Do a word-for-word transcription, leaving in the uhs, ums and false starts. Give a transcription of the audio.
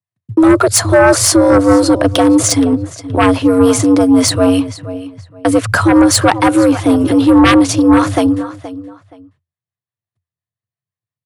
Margaret's whole soul rose up against him while he reasoned in this way, as if commerce were everything and humanity nothing.